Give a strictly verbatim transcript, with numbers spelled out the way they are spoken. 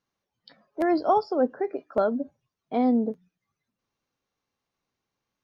There is also a cricket club and